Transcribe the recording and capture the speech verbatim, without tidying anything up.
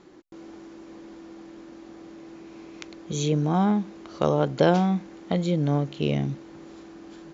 зима холода одинокие